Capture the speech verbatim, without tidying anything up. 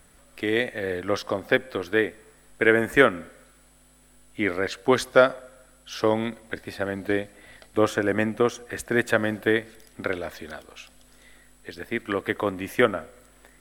que eh, los conceptos de prevención y respuesta son precisamente dos elementos estrechamente relacionados. Es decir, lo que condiciona